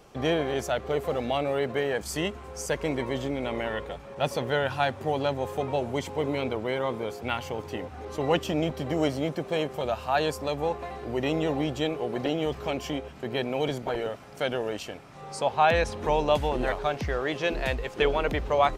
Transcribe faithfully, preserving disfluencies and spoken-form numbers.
did is I play for the Monterey Bay F C, second division in America. That's a very high pro level football, which put me on the radar of this national team. So what you need to do is you need to play for the highest level within your region or within your country to get noticed by your federation. So highest pro level in yeah. their country or region, and if they want to be proactive